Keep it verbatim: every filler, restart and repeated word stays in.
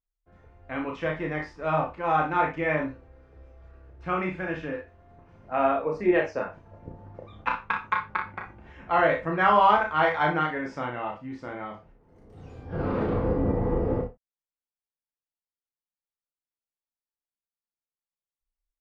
And we'll check you next. Oh, God, not again. Tony, finish it. Uh, we'll see you next time. All right, from now on, I, I'm not going to sign off. You sign off.